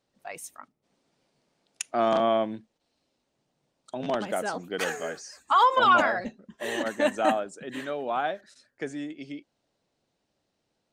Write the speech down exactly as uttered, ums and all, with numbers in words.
advice from? Um, Omar's Myself. got some good advice. Omar! Omar, Omar Gonzalez. And you know why? Because he, he